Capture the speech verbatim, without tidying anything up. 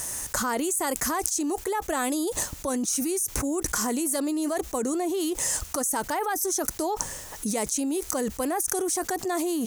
खारीसारखा चिमुकला प्राणी पंचवीस फूट खाली जमिनीवर पडूनही कसा काय वाचू शकतो याची मी कल्पनाच करू शकत नाही.